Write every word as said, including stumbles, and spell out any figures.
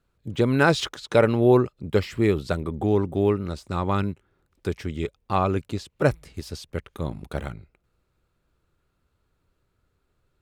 Gymnastics کرن وول دۄشوٕیو زنٛگہٕ گول گول نژناوان تہٕ چھُ یہِ آلہٕ کِس پرٛٮ۪تھ حصس پٮ۪ٹھ کٲم کران۔